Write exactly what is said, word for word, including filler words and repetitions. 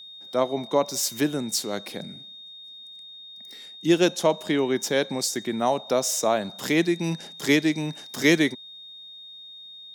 darum, Gottes Willen zu erkennen. Ihre Top-Priorität musste genau das sein. Predigen, predigen, predigen.